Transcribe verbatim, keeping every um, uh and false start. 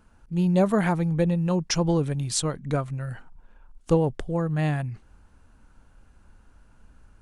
Me never having been in no trouble of any sort, governor, though a poor man.